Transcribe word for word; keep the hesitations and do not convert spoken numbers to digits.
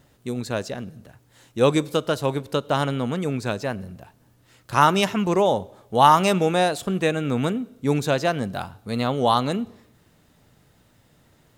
용서하지 않는다. 여기 붙었다 저기 붙었다 하는 놈은 용서하지 않는다. 감히 함부로 왕의 몸에 손대는 놈은 용서하지 않는다. 왜냐하면 왕은